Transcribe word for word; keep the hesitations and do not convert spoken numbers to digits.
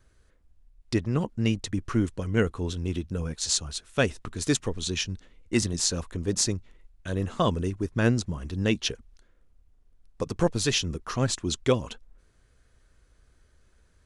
did not need to be proved by miracles and needed no exercise of faith, because this proposition is in itself convincing and in harmony with man's mind and nature. But the proposition that Christ was God